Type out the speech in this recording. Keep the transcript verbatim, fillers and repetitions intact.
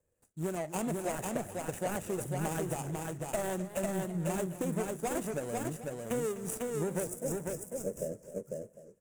You know, I'm a Flash. I'm a Flash. The Flash is my guy. My guy. And, and my favorite Flash villain is River.